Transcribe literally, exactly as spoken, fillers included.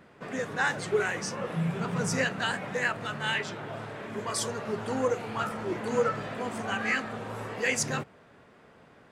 Propriedades rurais, para fazer da terraplanagem para uma suinocultura, para uma avicultura, para um confinamento e a escapa.